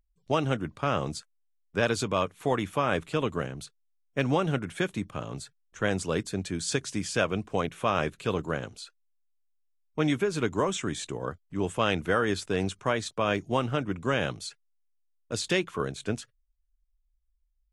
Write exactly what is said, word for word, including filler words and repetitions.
one hundred pounds, that is about forty-five kilograms, and one hundred fifty pounds translates into sixty-seven point five kilograms. When you visit a grocery store, you will find various things priced by one hundred grams. A steak, for instance,